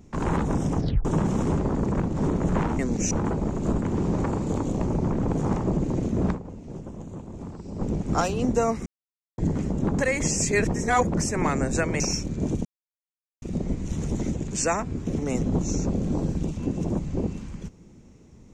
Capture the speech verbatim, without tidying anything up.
Ainda três certos por semana, já menos. Já menos.